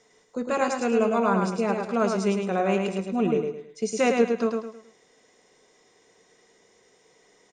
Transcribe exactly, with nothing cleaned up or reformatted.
Kui pärast olla valamist head klaasi seintele väikesed mullid, siis seetõttu